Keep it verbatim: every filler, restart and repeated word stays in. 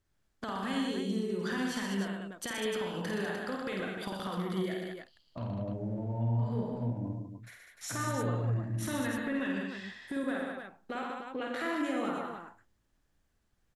ต่อให้ยืนอยู่ข้างฉันแบบใจของเธอก็เป็นแบบของเขาอยู่ดีอะอ๋อโอ้โหเศร้าอะเศร้านะเป็นเหมือนฟิลแบบรักรักข้างเดียวอะ